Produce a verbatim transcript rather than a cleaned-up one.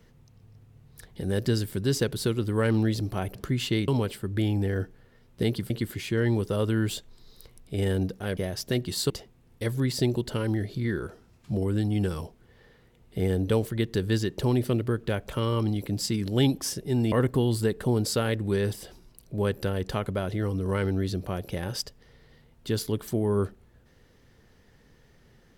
And that does it for this episode of the Rhyme and Reason Podcast. I appreciate so much for being there. Thank you. Thank you for sharing with others. And I ask, thank you so much every single time you're here, more than you know. And don't forget to visit Tony Funderburk dot com, and you can see links in the articles that coincide with what I talk about here on the Rhyme and Reason Podcast. Just look for